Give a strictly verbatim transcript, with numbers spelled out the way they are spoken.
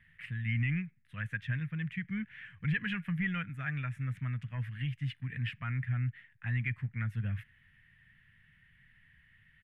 Cleaning, so heißt der Channel von dem Typen. Und ich habe mir schon von vielen Leuten sagen lassen, dass man darauf richtig gut entspannen kann. Einige gucken das sogar